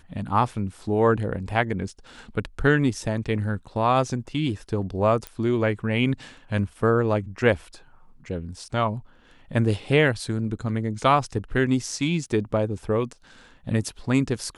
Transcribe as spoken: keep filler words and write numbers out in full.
and often floored her antagonist, but Pirnie sent in her claws and teeth till blood flew like rain and fur like drift, driven snow, and the hare soon becoming exhausted, Pirnie seized it by the throat, and its plaintive